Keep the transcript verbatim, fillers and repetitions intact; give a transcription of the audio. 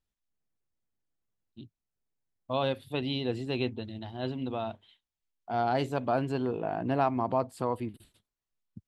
اه هي فيفا دي لذيذة جدا، يعني احنا لازم نبقى، آه، عايز ابقى انزل، آه، نلعب مع بعض سوا فيفا.